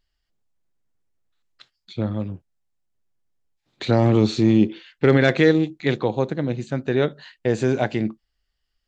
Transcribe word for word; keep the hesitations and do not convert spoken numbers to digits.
Claro. Claro, sí. Pero mira que el, que el cojote que me dijiste anterior, ese aquí en